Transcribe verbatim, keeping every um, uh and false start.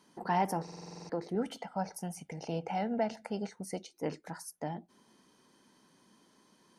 гай зовлол юу ч тохиолдсон сэтгэлээ тайван байлгахыг л хүсэж залбирах ёстой.